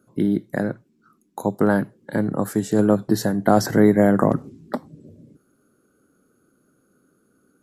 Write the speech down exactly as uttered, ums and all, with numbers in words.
E. L. Copeland, an official of the Santa Fe Railroad.